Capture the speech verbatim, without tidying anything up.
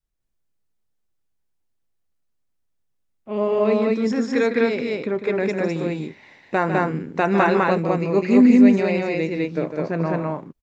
Oye, entonces creo que, creo que no estoy tan, tan, tan mal, mal cuando digo que mi sueño es ir a Egipto. O sea, no,